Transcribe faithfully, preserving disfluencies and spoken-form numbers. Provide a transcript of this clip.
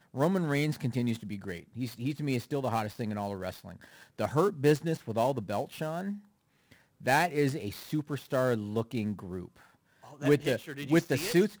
Roman Reigns continues to be great. He's, he, to me, is still the hottest thing in all of wrestling. The Hurt Business with all the belts, Sean, that is a superstar-looking group. Oh, that with picture, the, did you with see the suits. It?